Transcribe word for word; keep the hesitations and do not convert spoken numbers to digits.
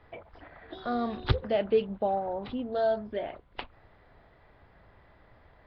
Um, that big ball. He loves that.